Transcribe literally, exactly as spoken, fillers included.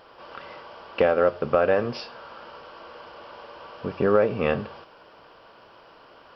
Gather up the butt ends with your right hand.